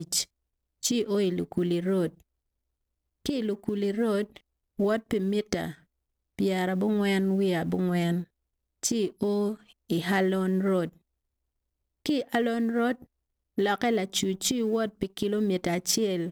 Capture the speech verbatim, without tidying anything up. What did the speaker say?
ci o i Lukuli road ki i Lukuli road wot pi mita pyera bungwen wiya bungwen ci o i Harlon road ki i Harlon road loke lacuc ci wot pi kilomita acel